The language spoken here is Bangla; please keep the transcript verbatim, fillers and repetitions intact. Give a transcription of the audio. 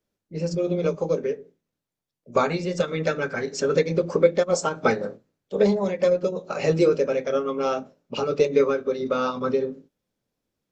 বিশেষ করে তুমি লক্ষ্য করবে বাড়ির যে চাউমিনটা আমরা খাই সেটাতে কিন্তু খুব একটা আমরা স্বাদ পাই না। তবে হ্যাঁ, অনেকটা হয়তো হেলদি হতে পারে, কারণ আমরা ভালো তেল ব্যবহার করি বা আমাদের